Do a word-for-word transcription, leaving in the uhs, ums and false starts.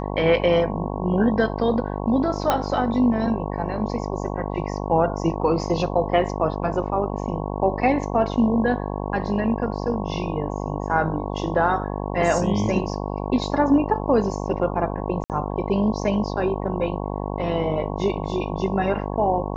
é, é, muda todo, muda a sua, a sua dinâmica, né? Eu não sei se você pratica esportes, e seja qualquer esporte, mas eu falo que assim, qualquer esporte muda a dinâmica do seu dia, assim, sabe? Te dá é, um senso e te traz muita coisa se você for parar pra pensar, porque tem um senso aí também é, de, de, de maior foco,